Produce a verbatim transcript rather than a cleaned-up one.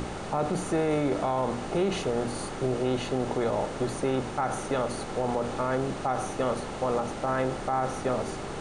How to say um, patience in Haitian Creole? You say patience one more time, patience one last time, patience.